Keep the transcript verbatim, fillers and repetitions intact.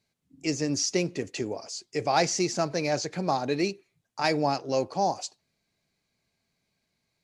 is instinctive to us. If I see something as a commodity, I want low cost.